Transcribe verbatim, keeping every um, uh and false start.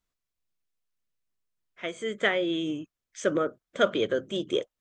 还是在什么特别的地点？